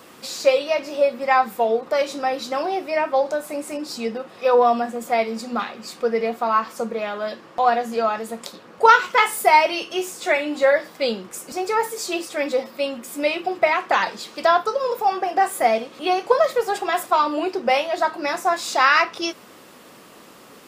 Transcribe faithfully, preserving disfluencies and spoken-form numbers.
cheia de reviravoltas, mas não reviravoltas sem sentido. Eu amo essa série demais. Poderia falar sobre ela horas e horas aqui. Quarta série, Stranger Things. Gente, eu assisti Stranger Things meio com o pé atrás, porque tava todo mundo falando bem da série. E aí, quando as pessoas começam a falar muito bem, eu já começo a achar que